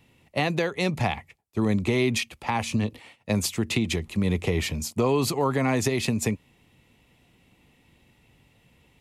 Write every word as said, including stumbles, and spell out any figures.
and their impact through engaged, passionate, and strategic communications. Those organizations include